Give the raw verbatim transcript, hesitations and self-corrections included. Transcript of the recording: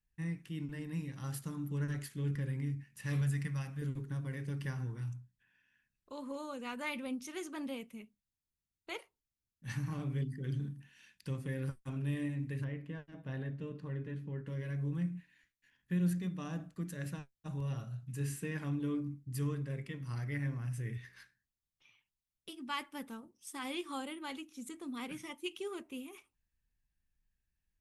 है कि नहीं नहीं, आज तो हम पूरा एक्सप्लोर करेंगे, छह बजे के बाद भी रुकना पड़े तो क्या होगा। ओहो, ज्यादा एडवेंचरस बन रहे थे। फिर? हाँ बिल्कुल। तो फिर हमने डिसाइड किया, पहले तो थोड़ी देर फोर्ट वगैरह घूमे। फिर उसके बाद कुछ ऐसा हुआ जिससे हम लोग जो डर के भागे हैं वहां से। एक बात बताओ, सारी हॉरर वाली चीजें तुम्हारे साथ ही क्यों होती है?